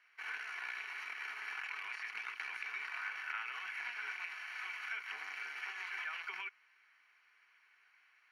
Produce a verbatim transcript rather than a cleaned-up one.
Áno. Alkohol